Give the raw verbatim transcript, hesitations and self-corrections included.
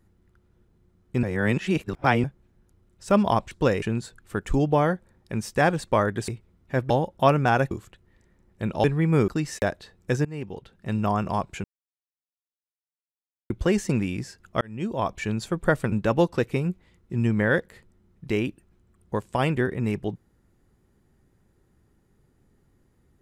In the Iron line, some options for toolbar and status bar display have been all automatically moved and all been removed set as enabled and non-optional. Replacing these are new options for preference double-clicking in numeric, date, or finder enabled.